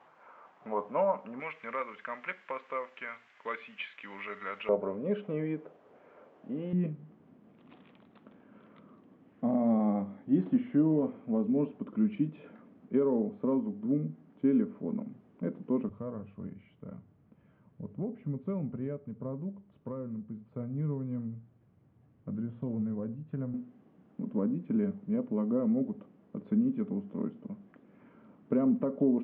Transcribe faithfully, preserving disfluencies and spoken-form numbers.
Вот, но не может не радовать комплект поставки, классический уже для Jabra внешний вид. И а, есть еще возможность подключить Arrow сразу к двум телефонам. Это тоже хорошо, я считаю. Вот, в общем и целом приятный продукт с правильным позиционированием, адресованный водителям. Вот водители, я полагаю, могут оценить это устройство. Прям такого